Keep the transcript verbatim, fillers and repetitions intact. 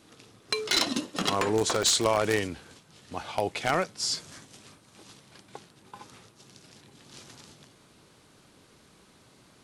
I will also slide in my whole carrots.